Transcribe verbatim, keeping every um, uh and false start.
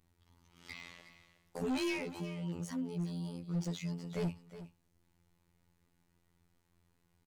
공일공삼님이 문자 주셨는데